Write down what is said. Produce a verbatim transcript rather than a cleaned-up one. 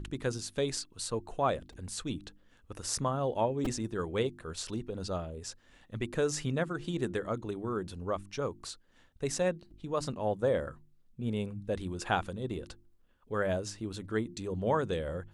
because his face was so quiet and sweet, with a smile always either awake or asleep in his eyes, and because he never heeded their ugly words and rough jokes, they said he wasn't all there, meaning that he was half an idiot, whereas he was a great deal more there